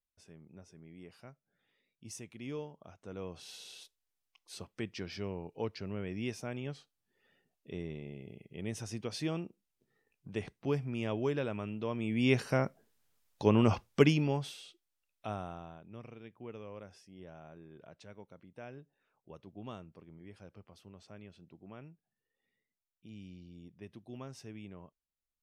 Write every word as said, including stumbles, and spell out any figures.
nace, nace mi vieja y se crió hasta los, sospecho yo, ocho, nueve, diez años eh, en esa situación. Después mi abuela la mandó a mi vieja con unos primos a, no recuerdo ahora si al, a Chaco Capital o a Tucumán, porque mi vieja después pasó unos años en Tucumán, y de Tucumán se vino